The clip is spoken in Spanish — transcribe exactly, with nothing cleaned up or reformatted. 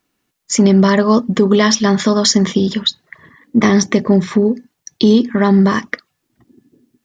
Sin embargo, Douglas lanzó dos sencillos: "Dance the Kung Fu" y "Run Back".